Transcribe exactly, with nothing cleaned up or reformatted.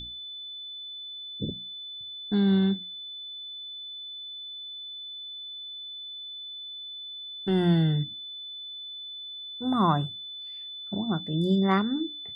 Ừ. Ừ. Đúng rồi, không có ngọt tự nhiên lắm.